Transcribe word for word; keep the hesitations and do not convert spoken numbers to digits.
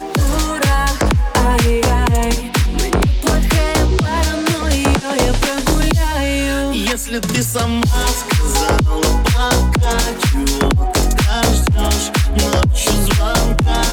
Дура, ай-яй, мы неплохая пара, но ее я прогуляю. Если ты сама сказала, покачу, когда ждешь ночью звонка.